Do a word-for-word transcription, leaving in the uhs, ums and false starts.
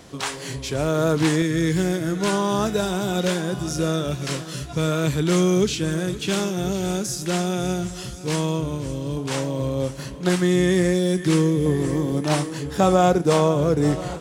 شبیه مادرت زهره پهلو شکسته بابا نمیدونم خبر داری